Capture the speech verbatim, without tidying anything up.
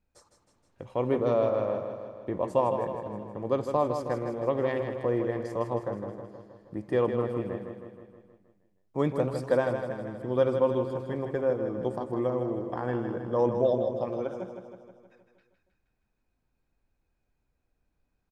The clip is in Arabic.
الحوار بيبقى بيبقى صعب يعني. كان كان مدرس صعب، بس كان راجل يعني، كان طيب يعني الصراحة، وكان بيتقي ربنا فينا يعني. وانت نفس الكلام يعني، في مدرس برضه بتخاف منه كده الدفعة كلها، وعامل اللي هو البعبع بتاع المدرسة.